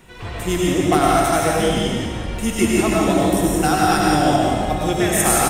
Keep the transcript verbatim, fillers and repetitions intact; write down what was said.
ทีมหมูป่าอาคาเดมี่ที่ติดถ้ำหลวงขุนน้ำนางนอนอำเภอแม่สาย